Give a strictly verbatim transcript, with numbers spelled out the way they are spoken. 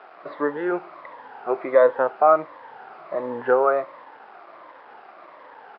this review. Hope you guys have fun and enjoy.